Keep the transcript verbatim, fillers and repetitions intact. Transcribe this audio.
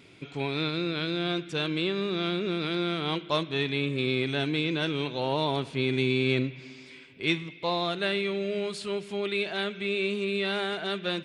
كنت من قبله لمن الغافلين إذ قال يوسف لأبيه يا أبت